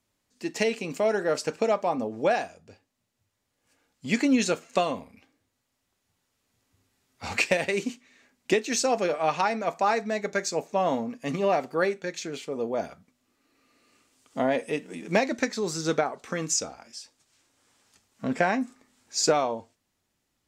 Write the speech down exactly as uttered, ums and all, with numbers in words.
taking photographs to put up on the web, you can use a phone. Okay? Get yourself a, a, high, a five megapixel phone and you'll have great pictures for the web. All right? It, megapixels is about print size. Okay? So,